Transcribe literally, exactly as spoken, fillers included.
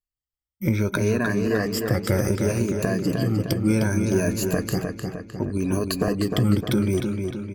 Enjoka y'erangi ya kitaka eri ah'itaagi ry'omuti gw'erangi ya kitaka ogwineho otutaagi otundi tubiri.